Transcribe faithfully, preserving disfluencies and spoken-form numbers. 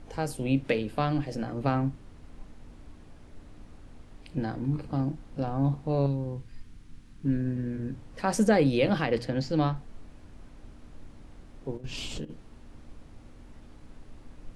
它属于北方还是南方？南方。然后，嗯，它是在沿海的城市吗？不是。